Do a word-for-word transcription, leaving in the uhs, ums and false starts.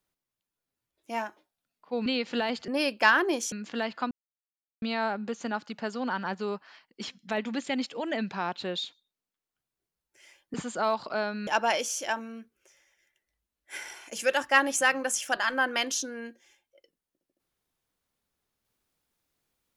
Ja. Kom ne, vielleicht Ne, gar nicht. hm, vielleicht kommt mir 'n bisschen auf die Person an. Also, ich weil du bist ja nicht unempathisch. Ist es auch, ähm Aber ich, ähm ich würde auch gar nicht sagen, dass ich von anderen Menschen